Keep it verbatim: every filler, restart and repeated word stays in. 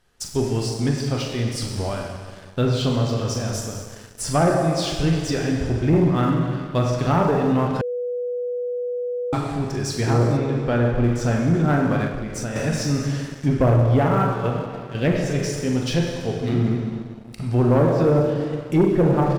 bewusst missverstehen zu wollen. Das ist schon mal so das Erste. Zweitens spricht sie ein Problem an, was gerade in Nordrhein akut ist. Wir hatten bei der Polizei Mülheim, bei der Polizei Essen über Jahre rechtsextreme Chatgruppen, wo Leute ekelhaft